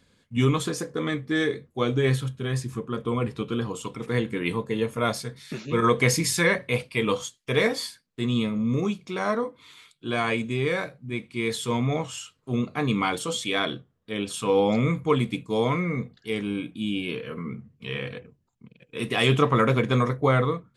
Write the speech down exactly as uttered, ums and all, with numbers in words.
Yo no sé exactamente cuál de esos tres, si fue Platón, Aristóteles o Sócrates el que dijo aquella frase, Ujú. pero lo que sí sé es que los tres tenían muy claro la idea de que somos un animal social. El son politicón, el, y em, eh, eh, hay otra palabra que ahorita no recuerdo,